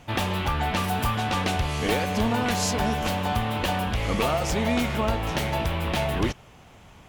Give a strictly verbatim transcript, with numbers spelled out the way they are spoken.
Je to náš svet, bláznivý chlad.